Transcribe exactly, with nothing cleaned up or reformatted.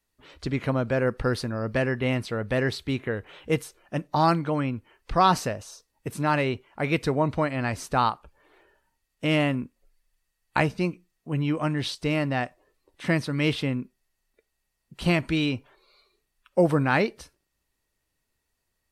to become a better person or a better dancer, a better speaker. It's an ongoing process. It's not a, I get to one point and I stop. And I think when you understand that transformation can't be overnight,